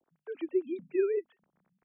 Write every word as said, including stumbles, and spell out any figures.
Don't you think he'd do it?